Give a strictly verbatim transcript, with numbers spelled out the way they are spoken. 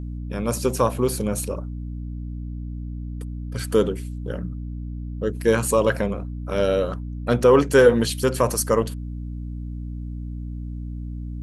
يعني الناس تدفع فلوس وناس لا، تختلف يعني. اوكي هسألك انا. آه، انت قلت مش بتدفع تذكرة